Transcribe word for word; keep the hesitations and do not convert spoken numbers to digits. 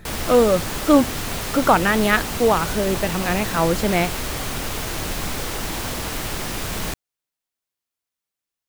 เออคือคือก่อนหน้านี้กูอะเคยไปทำงานให้เขาใช่ไหม